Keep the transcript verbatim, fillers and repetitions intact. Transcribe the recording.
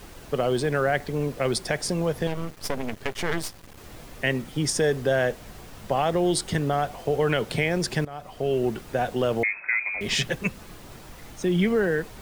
but I was interacting, I was texting with him, sending him pictures, and he said that bottles cannot hold, or no, cans cannot hold that level of information. So you were